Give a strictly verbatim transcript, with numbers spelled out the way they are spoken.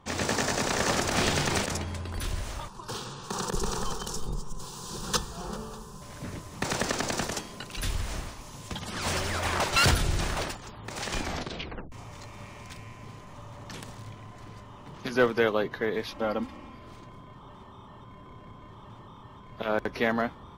He's over there like crazy about him. Uh, camera.